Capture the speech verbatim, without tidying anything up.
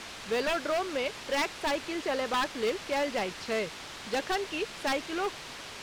velodrome में track cycle चलेबाक लेल कयल जाइत छै, जखन कि साइकिलो